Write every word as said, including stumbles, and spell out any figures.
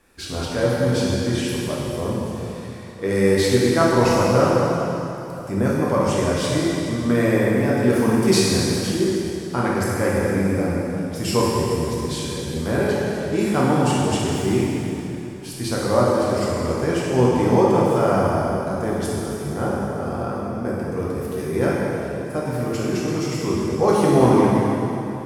Να έχουμε συζητήσει στο παρελθόν. Ε, σχετικά πρόσφατα την έχουμε παρουσιάσει με μια τηλεφωνική συνέντευξη, αναγκαστικά γιατί δεν ήταν στις όρθιες τις ημέρες. Είχαμε όμως υποσχεθεί στις ακροάτες και στους ακροατές ότι όταν θα κατέβει στην Αθήνα, με την πρώτη ευκαιρία, θα τη φιλοξενήσουμε στο στούντιο. Όχι μόνο